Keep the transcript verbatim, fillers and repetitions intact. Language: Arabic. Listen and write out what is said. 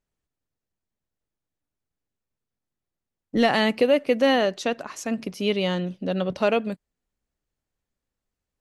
لا انا كده كده تشات احسن كتير يعني، ده انا بتهرب من.